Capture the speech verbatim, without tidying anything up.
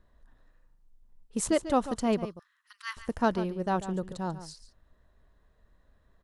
He slipped off the table and left the cuddy without a look at us.